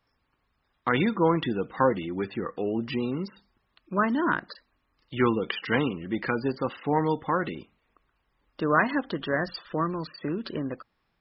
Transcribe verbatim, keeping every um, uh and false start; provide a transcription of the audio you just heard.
Are you going to the party with your old jeans? Why not? You'll look strange because it's a formal party. Do I have to dress formal suit in the